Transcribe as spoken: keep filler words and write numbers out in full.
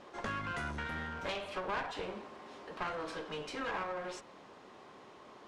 Thanks for watching. The puzzle took me two hours.